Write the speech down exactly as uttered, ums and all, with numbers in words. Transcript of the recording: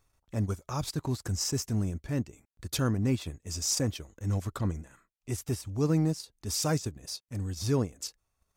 And with obstacles consistently impending, determination is essential in overcoming them. It's this willingness, decisiveness, and resilience